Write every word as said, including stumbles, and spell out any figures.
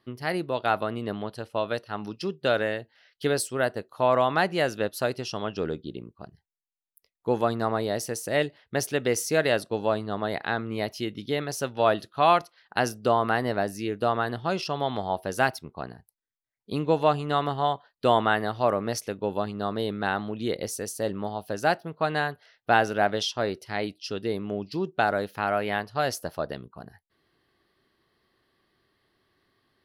تری با قوانین متفاوت هم وجود داره که به صورت کارآمدی از وبسایت شما جلوگیری میکنه. گواهینامه اس اس ال مثل بسیاری از گواهینامه‌های امنیتی دیگه مثل وایلد کارت از دامنه و زیر دامنه های شما محافظت میکنن. این گواهینامه ها دامنه ها رو مثل گواهینامه معمولی اس اس ال محافظت میکنن و از روش های تایید شده موجود برای فرایندها استفاده میکنن.